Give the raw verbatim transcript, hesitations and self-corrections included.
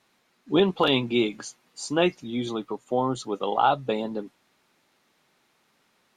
When playing gigs, Snaith usually performs with a live band and